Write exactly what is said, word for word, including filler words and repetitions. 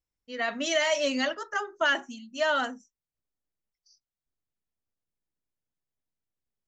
Mira, mira, y en algo tan fácil, Dios.